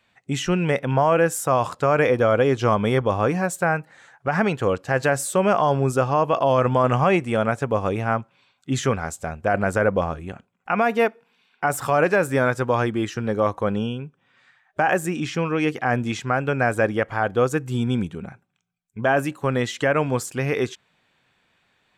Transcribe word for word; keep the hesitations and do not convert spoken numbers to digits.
ایشون معمار ساختار اداره جامعه بهایی هستند و همینطور تجسم آموزه ها و آرمان های دیانت بهایی هم ایشون هستند در نظر بهاییان. اما اگه از خارج از دیانت بهایی به ایشون نگاه کنیم، بعضی ایشون رو یک اندیشمند و نظریه پرداز دینی میدونن، بعضی کنشگر و مصلح اج...